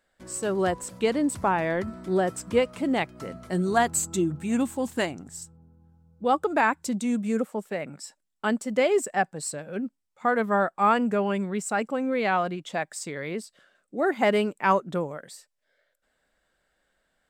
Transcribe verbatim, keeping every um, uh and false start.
So let's get inspired, let's get connected, and let's do beautiful things. Welcome back to Do Beautiful Things. On today's episode, part of our ongoing Recycling Reality Check series, we're heading outdoors.